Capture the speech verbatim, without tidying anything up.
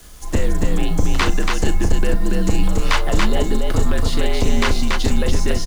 I let her put my chain, she just like this.